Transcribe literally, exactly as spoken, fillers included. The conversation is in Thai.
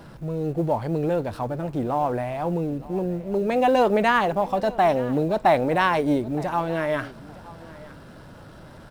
มึงกูบอกให้มึงเลิกกับเขาไปตั้งกี่รอบแล้วมึงมึงมึงแม่งก็เลิกไม่ได้แล้วเพราะเขาจะแต่งมึงก็แต่งไม่ได้อีกมึงจะเอายังไงอะ